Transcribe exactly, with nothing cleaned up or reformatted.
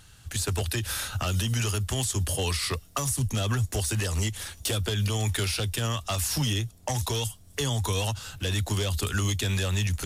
puisse apporter un début de réponse aux proches. Insoutenable pour ces derniers qui appellent donc chacun à fouiller encore et encore. La découverte le week-end dernier du